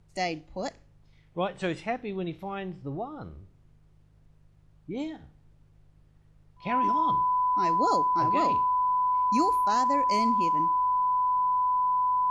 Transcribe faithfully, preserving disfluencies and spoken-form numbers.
stayed put. Right, so he's happy when he finds the one. Yeah. Carry on. I will, I okay. will. Your Father in heaven,